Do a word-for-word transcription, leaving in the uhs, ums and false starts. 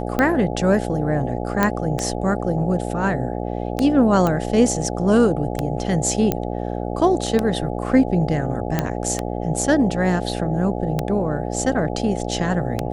crowded joyfully round a crackling, sparkling wood fire, even while our faces glowed with the intense heat. Cold shivers were creeping down our backs, and sudden drafts from an opening door set our teeth chattering.